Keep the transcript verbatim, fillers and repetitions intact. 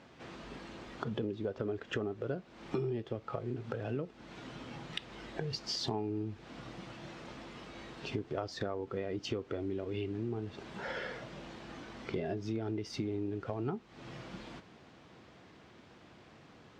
ቅድም እዚህ ጋር ተመልክቼው ነበር የቱ አካባቢ ነበር ያለው best song ኢትዮጵያ ሲያወቀ ያ ኢትዮጵያ የሚለው ይሄንን ማለት ነው ኦኬ እዚህ አንዴ ሲን እንካውና